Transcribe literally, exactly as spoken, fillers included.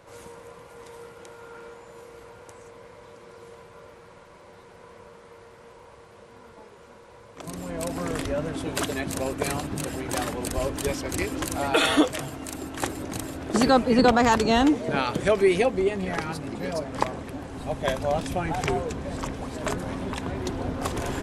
One way over or the other, so we get the next boat down. We'll bring down a little boat. Yes, I did. Uh, is he going? Is he going back out again? No, he'll be he'll be in here on the trailer. Okay, well that's fine too.